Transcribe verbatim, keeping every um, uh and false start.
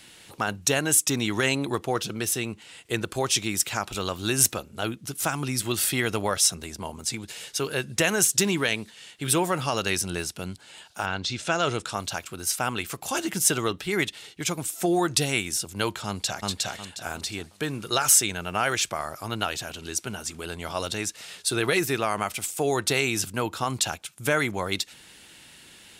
Man Dennis Dinny Ring reported missing in the Portuguese capital of Lisbon. Now, the families will fear the worst in these moments. He So uh, Dennis Dinny Ring, he was over on holidays in Lisbon and he fell out of contact with his family for quite a considerable period. You're talking four days of no contact. contact. contact. And he had been last seen in an Irish bar on a night out in Lisbon, as you will in your holidays. So they raised the alarm after four days of no contact. Very worried.